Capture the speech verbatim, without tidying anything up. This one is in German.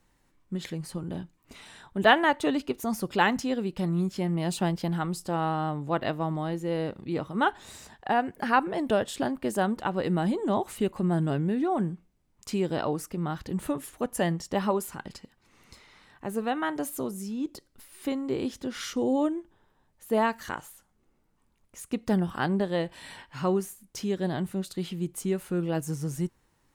Mischlingshunde. Und dann natürlich gibt es noch so Kleintiere wie Kaninchen, Meerschweinchen, Hamster, whatever, Mäuse, wie auch immer, ähm, haben in Deutschland gesamt aber immerhin noch vier Komma neun Millionen Tiere ausgemacht, in fünf Prozent der Haushalte. Also wenn man das so sieht, finde ich das schon sehr krass. Es gibt da noch andere Haustiere, in Anführungsstrichen, wie Ziervögel, also so